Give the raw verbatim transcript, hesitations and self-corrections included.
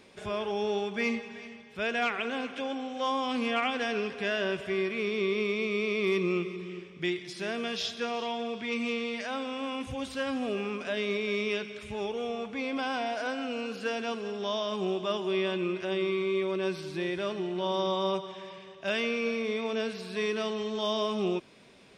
كفروا به فلعنة الله على الكافرين بئس ما اشتروا به أنفسهم أن يكفروا بما أنزل الله بغيا أن ينزل الله أن ينزل الله